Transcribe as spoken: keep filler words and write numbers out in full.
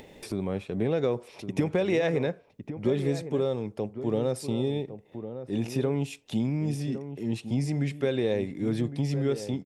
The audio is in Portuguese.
e tudo mais. É bem legal. E tem um P L R, né? Duas vezes por ano. Então, por ano assim, eles tiram uns quinze, uns quinze mil de P L R. Eu uso quinze mil assim